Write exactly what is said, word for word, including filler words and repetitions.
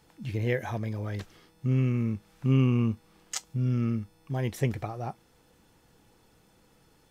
you can hear it humming away. Hmm, hmm, hmm. Might need to think about that.